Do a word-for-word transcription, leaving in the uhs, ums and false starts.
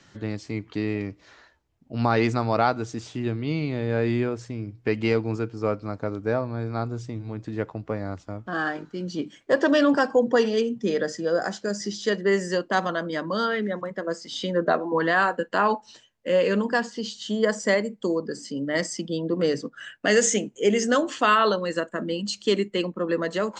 ordem, assim, porque uma ex-namorada assistia a minha, e aí eu, assim, peguei alguns episódios na casa dela, mas nada, assim, muito de acompanhar, sabe? Ah, entendi. Eu também nunca acompanhei inteiro, assim, eu acho que eu assistia, às vezes eu estava na minha mãe, minha mãe estava assistindo, eu dava uma olhada e tal. É, eu nunca assisti a série toda, assim, né, seguindo mesmo. Mas, assim, eles não falam exatamente que ele tem um problema de autismo.